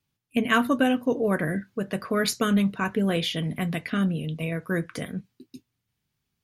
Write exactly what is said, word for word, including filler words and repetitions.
In alphabetical order with the corresponding population and the commune they are grouped in.